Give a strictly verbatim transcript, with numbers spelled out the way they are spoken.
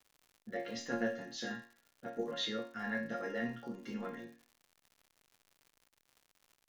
D'aquesta edat ençà, la població ha anat davallant contínuament.